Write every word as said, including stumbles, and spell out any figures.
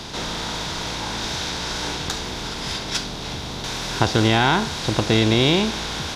Hasilnya seperti ini.